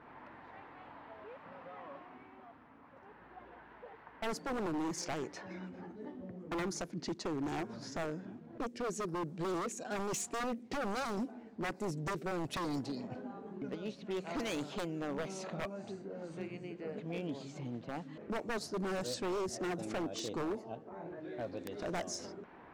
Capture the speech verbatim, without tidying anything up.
I was born on the estate, and I'm seventy-two now, so... It was a good place, and still, to me, that is different changing. There used to be a clinic in the Westcott so you need a community centre. What was the nursery is now the French school, so that's...